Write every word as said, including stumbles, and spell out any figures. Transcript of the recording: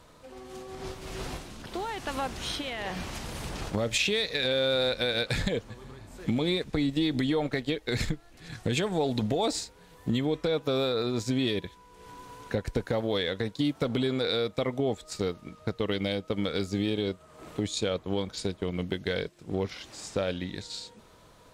Кто это вообще? Вообще, э, э, мы, по идее, бьем какие... Вообще, волдбосс не вот это зверь как таковой, а какие-то, блин, торговцы, которые на этом звере тусят. Вон, кстати, он убегает. Вождь Салис.